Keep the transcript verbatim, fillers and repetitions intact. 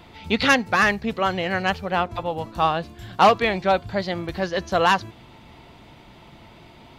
You can't ban people on the internet without probable cause. I hope you enjoyed Prison because it's the last